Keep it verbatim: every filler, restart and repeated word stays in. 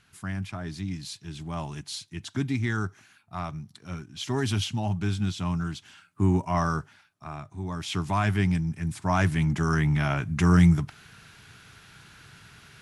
franchisees as well. It's it's good to hear um, uh, stories of small business owners who are uh, who are surviving and, and thriving during uh, during the